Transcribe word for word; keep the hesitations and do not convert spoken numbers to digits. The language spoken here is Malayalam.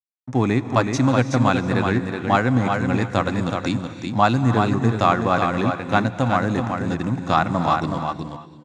പോലെ പശ്ചിമഘട്ട മലനിരകൾ മഴമേഘങ്ങളെ തടഞ്ഞു നിർത്തി മലനിരകളുടെ താഴ്വാരങ്ങളിൽ കനത്ത മഴ ലഭിക്കുന്നതിനും കാരണമാകുന്നു.